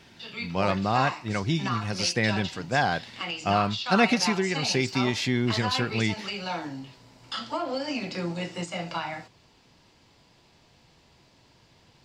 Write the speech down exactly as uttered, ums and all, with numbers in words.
but I'm not, you know, he has a stand-in for that. Um, and I could see there, you know, safety issues, you know, certainly. Learned. What will you do with this empire?